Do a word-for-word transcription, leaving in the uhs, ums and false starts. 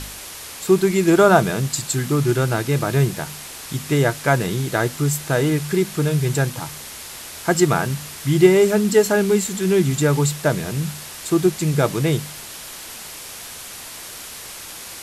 소득이 늘어나면 지출도 늘어나게 마련이다. 이때 약간의 라이프 스타일 크리프는 괜찮다. 하지만 미래의 현재 삶의 수준을 유지하고 싶다면 소득 증가분의